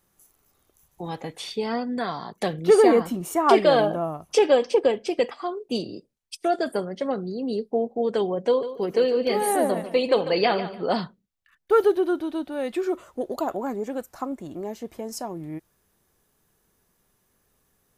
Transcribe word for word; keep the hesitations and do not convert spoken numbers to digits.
我的天呐，等一这个也下，挺吓这个人的。这个这个这个汤底说的怎么这么迷迷糊糊的？我都我都有点似懂对，非懂的样子啊。对对对对对对对，就是我我感我感觉这个汤底应该是偏向于